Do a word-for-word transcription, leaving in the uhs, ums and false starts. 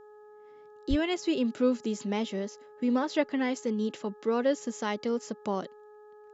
Even as we improve these measures, we must recognise the need for broader societal support.